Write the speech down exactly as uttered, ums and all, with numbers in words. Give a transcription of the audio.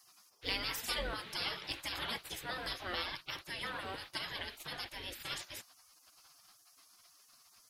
L'inertie du moteur était relativement normale, accueillant le moteur et le train d'atterrissage respectivement.